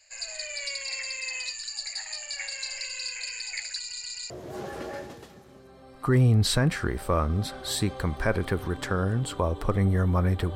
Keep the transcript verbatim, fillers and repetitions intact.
Green Century funds seek competitive returns while putting your money to